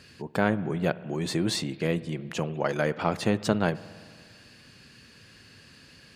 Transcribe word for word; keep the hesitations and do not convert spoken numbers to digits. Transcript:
條街每日每小時嘅嚴重違例泊車真係